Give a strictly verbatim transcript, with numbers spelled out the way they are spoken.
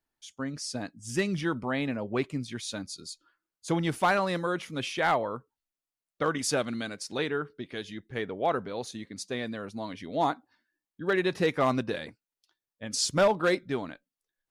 spring scent zings your brain and awakens your senses. So when you finally emerge from the shower thirty-seven minutes later, because you pay the water bill so you can stay in there as long as you want, you're ready to take on the day and smell great doing it.